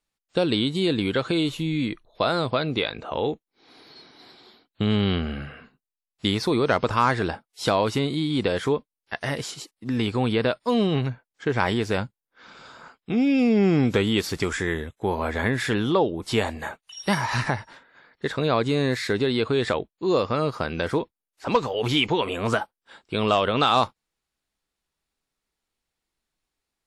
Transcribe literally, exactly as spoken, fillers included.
这李记捋着黑须缓缓点头。嗯，李素有点不踏实了，小心翼翼地说：哎，李公爷的嗯是啥意思呀？嗯的意思就是果然是漏箭呢。呀，这程咬金使劲一挥手，恶狠狠地说：什么狗屁破名字，听老程的啊！